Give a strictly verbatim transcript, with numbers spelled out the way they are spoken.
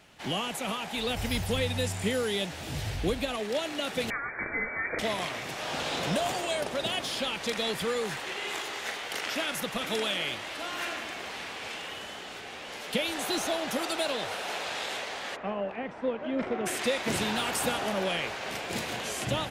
Lots of hockey left to be played in this period. We've got a one nothing far. Nowhere for that shot to go through. Jabs the puck away. Gains the zone through the middle. Oh, excellent use of the stick as he knocks that one away. Stop.